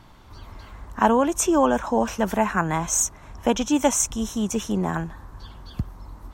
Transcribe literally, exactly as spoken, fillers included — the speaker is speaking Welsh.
Ar ôl i ti ôl yr holl lyfrau hanes, fedri di ddysgu hyd dy hunan.